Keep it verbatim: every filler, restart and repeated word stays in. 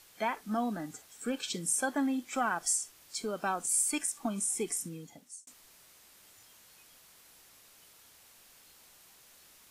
that moment, friction suddenly drops to about six point six newtons.